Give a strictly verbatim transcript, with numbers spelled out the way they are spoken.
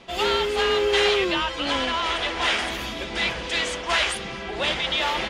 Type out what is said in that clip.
One someday you got blood on your face, the big disgrace, waving your